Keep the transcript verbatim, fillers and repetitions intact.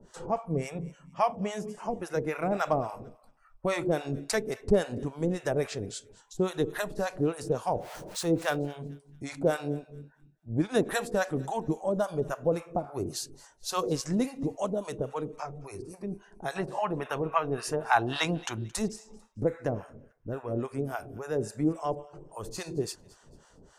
Hop mean hop means hop is like a runabout, where you can take a turn to many directions. So the Krebs cycle is a hop. So you can you can within the Krebs cycle go to other metabolic pathways. So it's linked to other metabolic pathways. Even at least all the metabolic pathways are linked to this breakdown that we're looking at, whether it's build up or synthesis.